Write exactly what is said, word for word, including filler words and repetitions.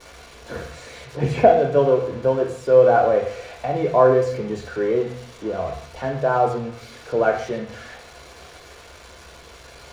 They're trying to build it, build it so that way any artist can just create, you know, ten thousand collection.